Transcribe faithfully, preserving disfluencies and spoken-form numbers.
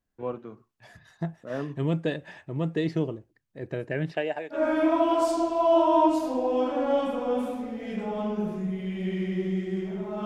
برضه فاهم. اما انت اما انت ايه شغلك؟ انت ما بتعملش اي حاجه غير. Let us forever feed on thee.